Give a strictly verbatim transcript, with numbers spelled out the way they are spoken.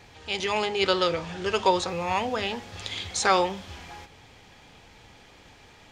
And you only need a little. A little goes a long way. So